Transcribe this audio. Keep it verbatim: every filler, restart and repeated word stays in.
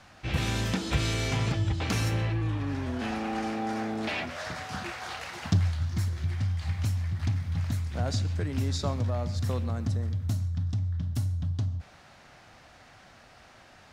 That's a pretty new song of ours. It's called nineteen.